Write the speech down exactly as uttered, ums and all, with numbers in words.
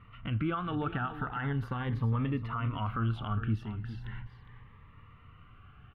And be on the lookout for Ironside's limited time offers on P Cs.